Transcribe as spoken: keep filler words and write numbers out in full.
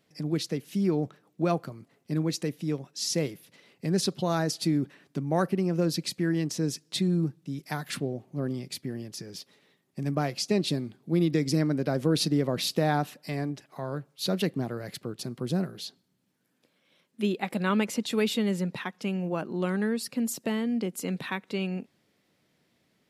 in which they feel welcome and in which they feel safe. And this applies to the marketing of those experiences to the actual learning experiences. And then by extension, we need to examine the diversity of our staff and our subject matter experts and presenters. The economic situation is impacting what learners can spend. It's impacting